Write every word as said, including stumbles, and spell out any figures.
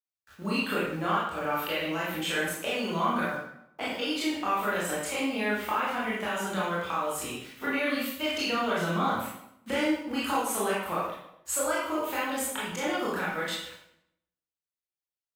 We could not put off getting life insurance any longer. An agent offered us a ten-year, five hundred thousand dollars policy for nearly fifty dollars a month. Then we called SelectQuote. SelectQuote found us identical coverage